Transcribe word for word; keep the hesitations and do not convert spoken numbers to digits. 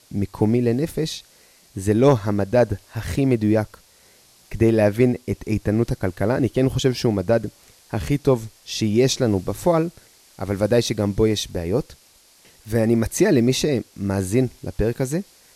מקומי לנפש זה לא המדד הכי מדויק כדי להבין את איתנות הכלכלה. אני כן חושב שהוא מדד הכי טוב שיש לנו בפועל, אבל ודאי שגם בו יש בעיות. ואני מציע למי שמאזין לפרק הזה,